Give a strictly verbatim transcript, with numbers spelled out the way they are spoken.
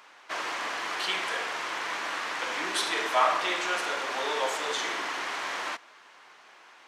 Keep them, but use the advantages that the world offers you.